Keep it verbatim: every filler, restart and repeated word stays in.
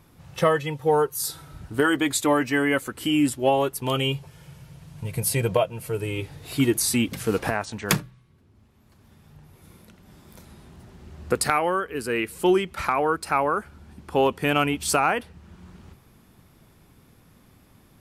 charging ports, very big storage area for keys, wallets, money. And you can see the button for the heated seat for the passenger. The tower is a fully power tower. You pull a pin on each side.